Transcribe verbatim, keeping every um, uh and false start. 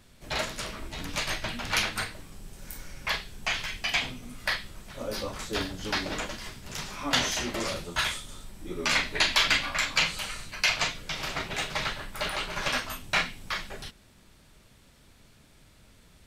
大学生女半周ぐらいずつ緩めていきます。